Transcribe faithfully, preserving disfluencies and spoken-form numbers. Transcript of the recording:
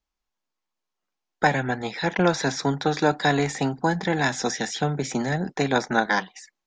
Para manejar los asuntos locales se encuentra la Asociación Vecinal de Los Nogales.